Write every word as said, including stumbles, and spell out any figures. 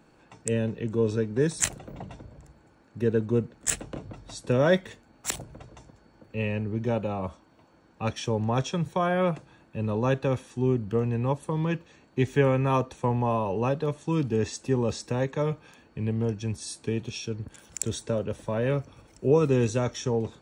and it goes like this. Get a good strike, and we got a actual match on fire and a lighter fluid burning off from it. If you run out from a lighter fluid, there's still a striker in emergency situation to start a fire, or there's actual